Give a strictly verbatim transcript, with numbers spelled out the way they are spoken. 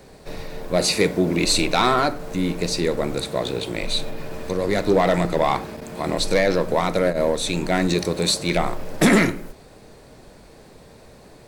Vaig fer publicitat i què sé jo quantes coses més. Però aviat ho vàrem acabar, quan els tres o quatre o cinc anys de tot estirar.